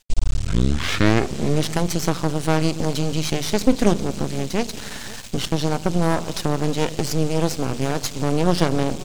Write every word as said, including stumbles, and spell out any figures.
mieszkańcy zachowywali na dzień dzisiejszy, jest mi trudno powiedzieć. Myślę, że na pewno trzeba będzie z nimi rozmawiać, bo nie możemy